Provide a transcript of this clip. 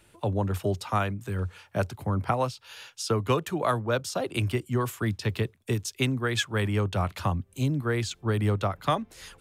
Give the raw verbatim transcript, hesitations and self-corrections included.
a wonderful time there at the Corn Palace. So go to our website and get your free ticket. It's in grace radio dot com, in grace radio dot com.